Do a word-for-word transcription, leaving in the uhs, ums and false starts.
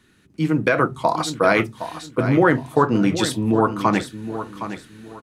even better cost, even right? Better cost, but right? more importantly, more just more connect. More connect.